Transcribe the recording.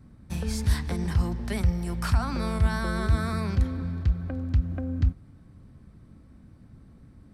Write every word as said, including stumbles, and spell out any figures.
And hoping you'll come around.